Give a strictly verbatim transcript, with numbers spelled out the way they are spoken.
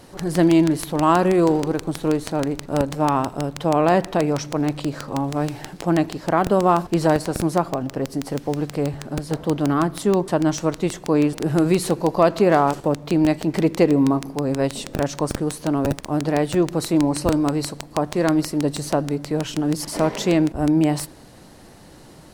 Zamijenili stolariju, rekonstruisali dva toaleta, još po nekih, ovaj, po nekih radova i zaista smo zahvalni predsjednici Republike za tu donaciju. Sad naš vrtić koji visoko kotira po tim nekim kriterijuma koji već predškolske ustanove određuju, po svim uslovima visoko kotira, mislim da će sad biti još na visočijem mjestu.